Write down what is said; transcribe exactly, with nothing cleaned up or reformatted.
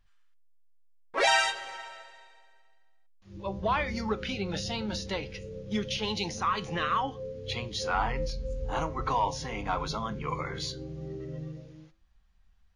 Well, why are you repeating the same mistake? You're changing sides now? Change sides? I don't recall saying I was on yours.